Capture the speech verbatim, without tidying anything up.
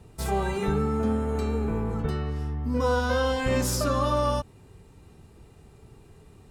For you, my soul.